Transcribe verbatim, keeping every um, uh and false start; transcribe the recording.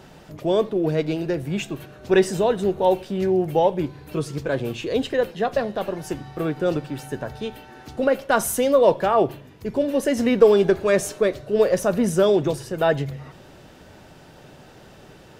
quanto o reggae ainda é visto por esses olhos no qual que o Bob trouxe aqui pra gente. A gente queria já perguntar pra você, aproveitando que você tá aqui, como é que tá a cena local e como vocês lidam ainda com essa, com essa visão de uma sociedade